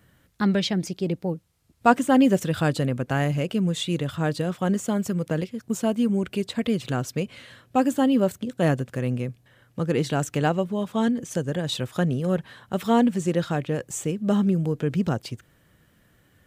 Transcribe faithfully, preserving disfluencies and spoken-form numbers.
अंबर शम्सी की रिपोर्ट। पाकिस्तानी दफ्तर ख़ारजा ने बताया है कि मुशीर ख़ारजा अफ़गानिस्तान से मुतल्लिक़ इक़्तिसादी अमूर के छठे इजलास में पाकिस्तानी वफ़द की क़यादत करेंगे, मगर इजलास के अलावा वो अफ़गान सदर अशरफ गनी और अफ़गान वज़ीर ख़ारजा से बाहमी अमूर पर भी बातचीत